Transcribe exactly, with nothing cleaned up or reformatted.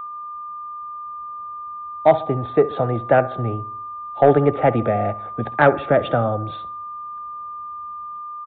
Austin sits on his dad's knee, holding a teddy bear with outstretched arms.